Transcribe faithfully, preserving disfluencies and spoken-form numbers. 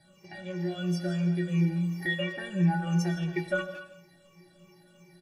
Everyone's going giving great effort and everyone's having a good job.